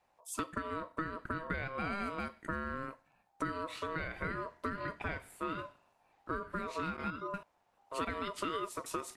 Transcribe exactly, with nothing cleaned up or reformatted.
Geralmente sucesso